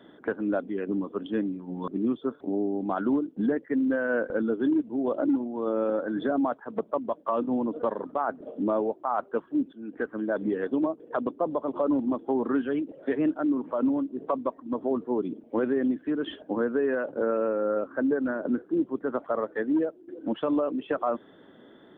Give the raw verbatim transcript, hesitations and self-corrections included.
ثلاثة لاعبين هذوما فرجاني وبن يوسف ومعلول، لكن الغريب هو انه الجامعه تحب تطبق قانون الضر بعد ما وقع التفويت الثلاثة لاعبين هذوما، تحب تطبق القانون بمفعول رجعي في حين انه القانون يطبق بمفعول فوري، وهذا ما يصيرش، وهذا خلانا نستيفوا ثلاثه قرارات هذه، وان شاء الله مش يقع